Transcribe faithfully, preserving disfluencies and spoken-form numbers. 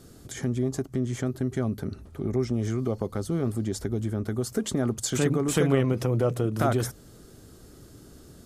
W tysiąc dziewięćset pięćdziesiątym piątym. Tu różnie źródła pokazują dwudziestego dziewiątego stycznia lub trzeciego lutego. Przejmujemy tę datę dwudziestego. Tak.